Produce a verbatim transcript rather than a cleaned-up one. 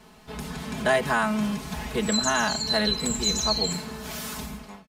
ได้ทางเพจ Yamaha Thailand Racing Team ครับผม